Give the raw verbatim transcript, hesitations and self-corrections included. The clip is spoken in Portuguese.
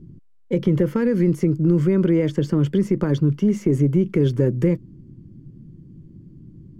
É quinta-feira, vinte e cinco de novembro, e estas são as principais notícias e dicas da D E C.